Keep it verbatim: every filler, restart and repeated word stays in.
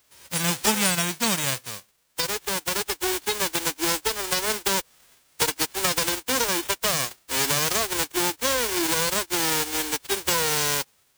en la euforia de la victoria esto. Por eso, por eso estoy diciendo que me equivoqué en el momento, porque fue una calentura y ya está. Eh, la verdad que me equivoqué y la verdad que me, me siento